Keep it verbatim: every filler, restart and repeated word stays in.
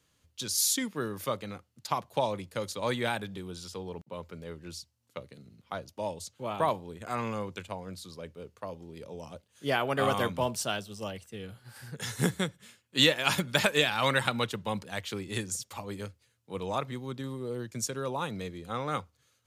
just super fucking top quality cooks. So all you had to do was just a little bump, and they were just fucking high as balls. Wow. Probably. I don't know what their tolerance was like, but probably a lot. Yeah, I wonder what um, their bump size was like too. yeah, that, yeah. I wonder how much a bump actually is. Probably a, what a lot of people would do or consider a line. Maybe I don't know.